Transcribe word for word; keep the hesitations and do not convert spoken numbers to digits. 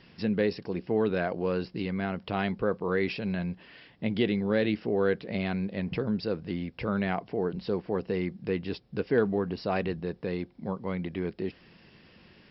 And basically for that was the amount of time preparation and and getting ready for it, and in terms of the turnout for it and so forth, they they just the Fair Board decided that they weren't going to do it this year.